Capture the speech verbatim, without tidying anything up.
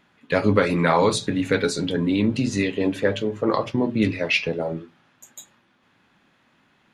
Darüber hinaus beliefert das Unternehmen die Serienfertigung von Automobilherstellern.